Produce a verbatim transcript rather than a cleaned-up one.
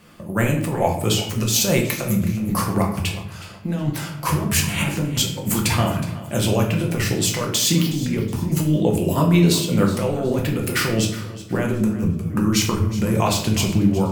ran for office for the sake of being corrupt. Now, corruption happens over time as elected officials start seeking the approval of lobbyists and their fellow elected officials rather than the voters for whom they ostensibly work.